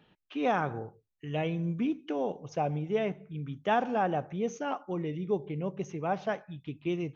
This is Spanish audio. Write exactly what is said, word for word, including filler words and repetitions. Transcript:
¿Qué hago? ¿La invito? O sea, mi idea es invitarla a la pieza o le digo que no, que se vaya y que quede